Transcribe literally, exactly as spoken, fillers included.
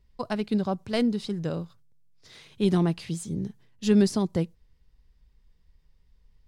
avec une robe pleine de fils d'or. Et dans ma cuisine, je me sentais